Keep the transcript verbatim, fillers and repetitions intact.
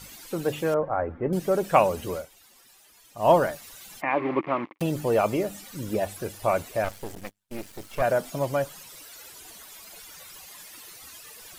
of the show I didn't go to college with. Alright, as will become painfully obvious, yes, this podcast is an excuse to chat up some of my